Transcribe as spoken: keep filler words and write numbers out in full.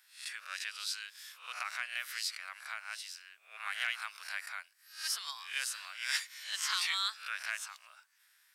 而且都是我打开 Netflix 给他们看，他其实我蛮讶异他们不太看。为什么？因为什么？因为太长吗？对，太长了。